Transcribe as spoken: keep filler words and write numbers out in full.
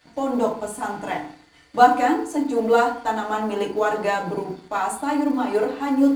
pondok pesantren. Bahkan sejumlah tanaman milik warga berupa sayur mayur hanyut